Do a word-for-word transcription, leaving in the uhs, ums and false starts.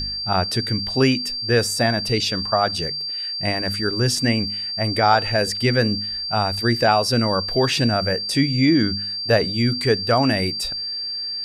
uh, to complete this sanitation project. And if you're listening and God has given uh, three thousand dollars or a portion of it to you that you could donate,